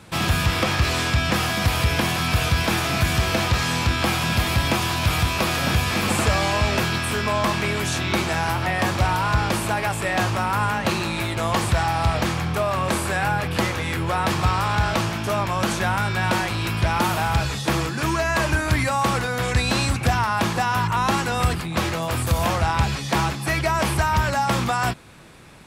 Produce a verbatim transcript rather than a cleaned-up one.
探せばいいのさ。どうせ君はまともじゃないから。震える夜に歌ったあの日の空、風がさらま